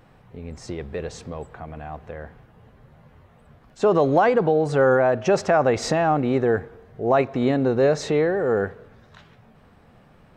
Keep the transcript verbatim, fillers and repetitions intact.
You can see a bit of smoke coming out there. So the lightables are uh, just how they sound. You either light the end of this here or